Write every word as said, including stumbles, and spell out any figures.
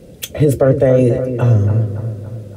his birthday, um,